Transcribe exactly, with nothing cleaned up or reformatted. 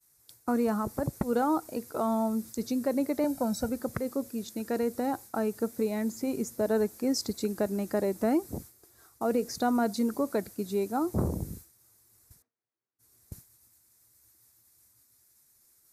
और यहाँ पर पूरा एक स्टिचिंग करने के टाइम कौन सा भी कपड़े को खींचने का रहता है और एक फ्री हैंड से इस तरह रख के स्टिचिंग करने का रहता है और एक्स्ट्रा मार्जिन को कट कीजिएगा।